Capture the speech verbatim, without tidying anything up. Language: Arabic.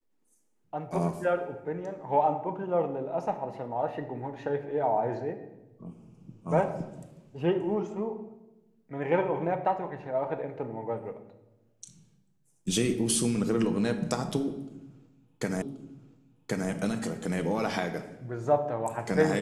اه. unpopular opinion هو unpopular للاسف علشان ما اعرفش الجمهور شايف ايه او عايز ايه، بس اه. جاي اوسو من غير الاغنيه بتاعته ما كانش هيبقى واخد قيمته اللي موجوده دلوقتي. جاي اوسو من غير الاغنيه بتاعته كان هي... كان هيبقى نكره، كان هيبقى ولا حاجه. بالظبط، هو كان حرفيا